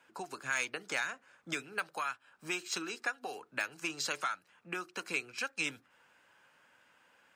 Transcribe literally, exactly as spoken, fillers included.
Khu vực hai đánh giá, những năm qua, việc xử lý cán bộ, đảng viên sai phạm được thực hiện rất nghiêm.